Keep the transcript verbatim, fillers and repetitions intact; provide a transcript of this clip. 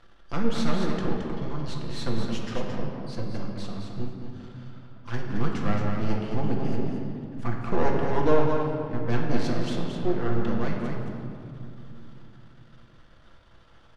I'm sorry to have caused you so much trouble, said Doc softly. I'd much rather be at home again, if I could, although your remedies are so sweet and delightful.